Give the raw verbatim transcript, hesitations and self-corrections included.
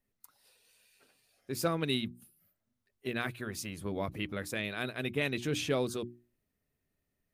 there's so many inaccuracies with what people are saying. And, and again, it just shows up